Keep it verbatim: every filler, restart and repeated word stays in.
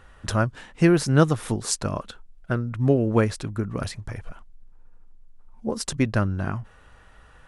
Time. Here is another false start, and more waste of good writing paper. What's to be done now?